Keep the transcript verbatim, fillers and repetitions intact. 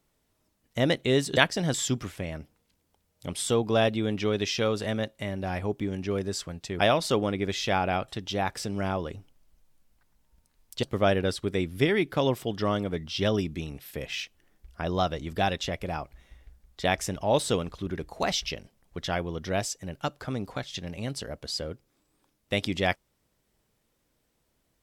Emmett is, Jackson has Superfan. I'm so glad you enjoy the shows, Emmett, and I hope you enjoy this one too. I also want to give a shout out to Jackson Rowley. Just provided us with a very colorful drawing of a jelly bean fish. I love it. You've got to check it out. Jackson also included a question, which I will address in an upcoming question and answer episode. Thank you, Jack.